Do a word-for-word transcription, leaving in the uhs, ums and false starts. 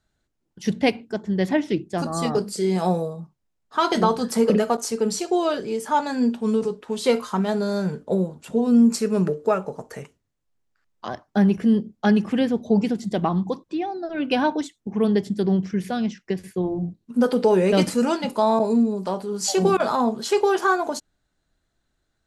주택 같은 데 살 수 그치, 있잖아. 그치, 어. 하긴 어, 나도 제가, 그리고, 내가 지금 시골에 사는 돈으로 도시에 가면은, 어, 좋은 집은 못 구할 것 같아. 아, 아니, 근, 아니, 그래서 거기서 진짜 마음껏 뛰어놀게 하고 싶고, 그런데 진짜 너무 불쌍해 죽겠어. 나도 너 얘기 야, 들으니까, 어, 나도 시골, 어, 아, 시골 사는 거